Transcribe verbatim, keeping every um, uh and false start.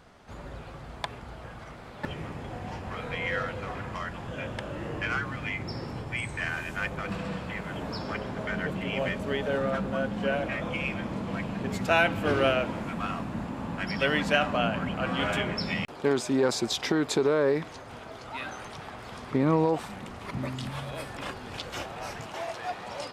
For the Arizona Cardinals, and, and I really believe that, and I thought the Steelers were much the better team. One three there on uh, Jack. That game and like it's time for uh, I mean, Larry Zappi on YouTube. There's the Yes It's True today. Being a little